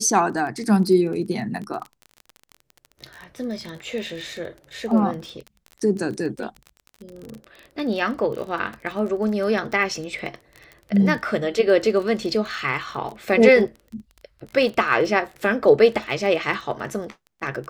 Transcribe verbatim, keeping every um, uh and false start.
小的，这种就有一点那个。这么想确实是是个问题。嗯、对的对的。嗯，那你养狗的话，然后如果你有养大型犬，嗯、那可能这个这个问题就还好，反正被打一下，反正狗被打一下也还好嘛，这么大个